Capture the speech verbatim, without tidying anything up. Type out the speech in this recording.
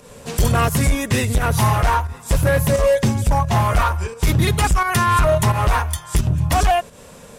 Una see the nyashara, say say say, ora. It did the ora, ora.